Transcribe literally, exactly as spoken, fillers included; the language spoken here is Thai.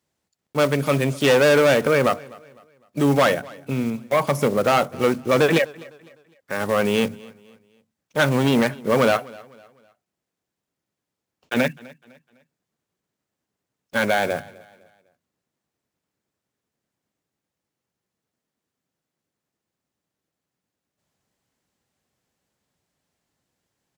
มันเป็นคอนเทนต์ครีเอเตอร์ด้วยก็เลยแบบดูบ่อยอ่ะอืมเพราะว่าความสนุกเราก็เราเราได้เรียนอ่าประมาณนี้อ่ะมันมีอีกไหมหรือว่าหมดแล้วอันนั้นอ่าได้ได้